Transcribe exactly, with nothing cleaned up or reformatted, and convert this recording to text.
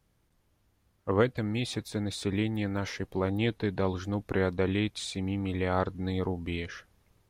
В этом месяце население нашей планеты должно преодолеть семимиллиардный рубеж.